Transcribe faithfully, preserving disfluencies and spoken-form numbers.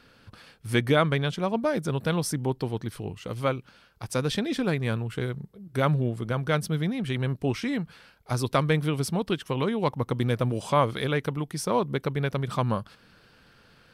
וגם בעניין של הר הבית, זה נותן לו סיבות טובות לפרוש. אבל הצד השני של העניין הוא שגם הוא וגם גנץ מבינים שאם הם פורשים, אז אותם בן גביר וסמוטריץ' כבר לא יהיו רק בקבינט המורחב, אלא יקבלו כיסאות בקבינט המלחמה.